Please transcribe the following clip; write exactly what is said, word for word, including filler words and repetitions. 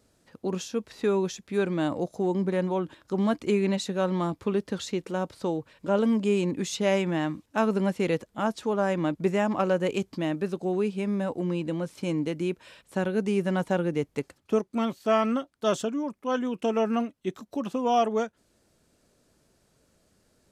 Uruşup sögüşüp ýörme, okuwyň bilen bol gymmat egineşik alma, puly tygşytlap sow, galyň geyin üşäýme, agdyňa seret aç bolaýma, bizem alada etme, biz gowy hemme umydymyz sende diýip sargy diýdina sargy etdik. Türkmenistanyň daşary ýurt valyutalarynyň iki kursu bar we